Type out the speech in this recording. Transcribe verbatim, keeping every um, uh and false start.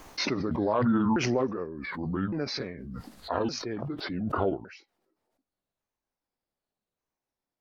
So the Gladiators logos remain the same, as did the team colors.